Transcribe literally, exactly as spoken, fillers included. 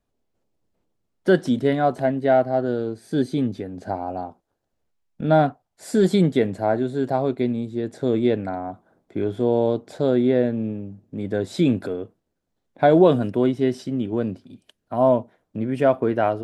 这几天要参加他的视性检查啦。那视性检查就是他会给你一些测验呐，比如说测验你的性格，他会问很多一些心理问题，然后你必须要回答说